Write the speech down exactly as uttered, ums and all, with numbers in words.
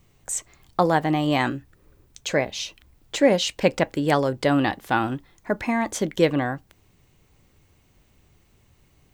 eleven a.m. Trish. Trish picked up the yellow donut phone her parents had given her